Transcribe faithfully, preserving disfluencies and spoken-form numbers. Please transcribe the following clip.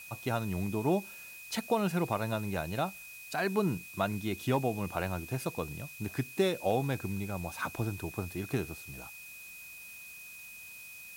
받게 하는 용도로 채권을 새로 발행하는 게 아니라 짧은 만기의 기업어음을 발행하기도 했었거든요. 근데 그때 어음의 금리가 뭐 사 퍼센트, 오 퍼센트 이렇게 됐었습니다.